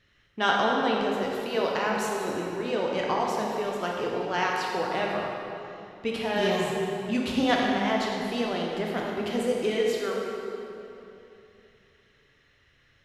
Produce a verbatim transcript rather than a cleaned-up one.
Not only does it feel absolutely real, it also feels like it will last forever. Because yeah. you can't imagine feeling differently, because it is your